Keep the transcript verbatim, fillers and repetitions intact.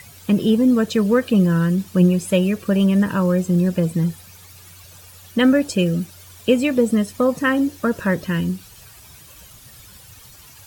and even what you're working on when you say you're putting in the hours in your business. Number two, is your business full-time or part-time?